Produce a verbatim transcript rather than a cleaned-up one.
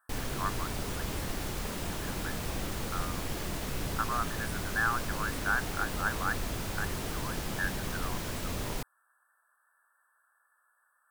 I mean, as an analogy, I, I, I like, I enjoy character development.